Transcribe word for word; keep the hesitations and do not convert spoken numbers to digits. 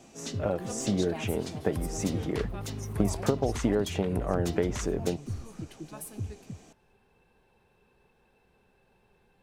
of sea urchin that you see here. These purple sea urchin are invasive and